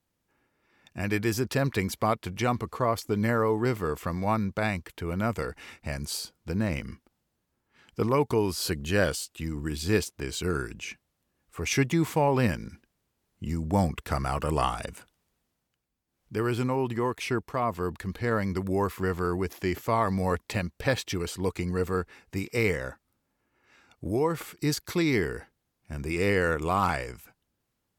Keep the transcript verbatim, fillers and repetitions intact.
And it is a tempting spot to jump across the narrow river from one bank to another, hence the name. The locals suggest you resist this urge, for should you fall in, you won't come out alive. There is an old Yorkshire proverb comparing the Wharfe River with the far more tempestuous-looking river, the Aire. Wharfe is clear, and the Aire live.